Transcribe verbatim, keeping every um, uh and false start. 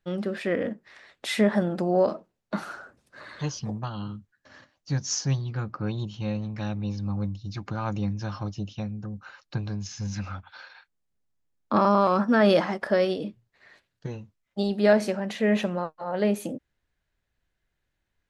嗯，就是吃很多。还行吧，就吃一个隔一天应该没什么问题，就不要连着好几天都顿顿吃这个。哦，那也还可以。对。你比较喜欢吃什么类型？